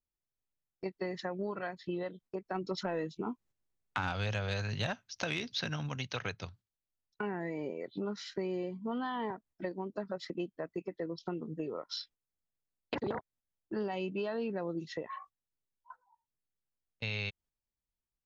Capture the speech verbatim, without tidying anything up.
que te desaburras y ver qué tanto sabes, ¿no? A ver, a ver, ya, está bien, suena un bonito reto. A ver, no sé, una pregunta facilita, a ti que te gustan los libros. ¿Quién escribió La Ilíada y la Odisea? Eh,